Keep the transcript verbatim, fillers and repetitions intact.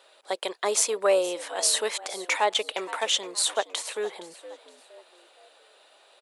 Like an icy wave, a swift and tragic impression swept through him.